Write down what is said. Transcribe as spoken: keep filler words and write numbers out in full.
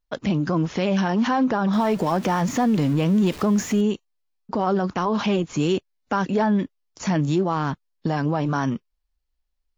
停共飛響香港開過間新聯影業公司。過綠豆戲子，白欣、陳以華、梁慧文。